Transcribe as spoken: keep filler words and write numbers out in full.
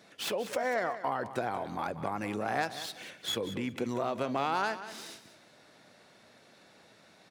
So fair art thou, my bonny lass, so deep in love am I,